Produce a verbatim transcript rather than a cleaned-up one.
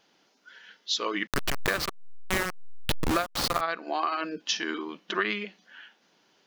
So you put your pencil here, left side, one, two, three.